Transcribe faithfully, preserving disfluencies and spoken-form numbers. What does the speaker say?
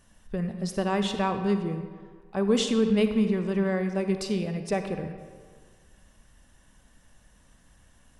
as that I should outlive you. I wish you would make me your literary legatee and executor.